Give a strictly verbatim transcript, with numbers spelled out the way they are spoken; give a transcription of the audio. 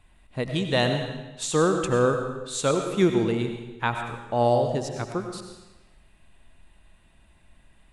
Had he then served her so futilely after all his efforts?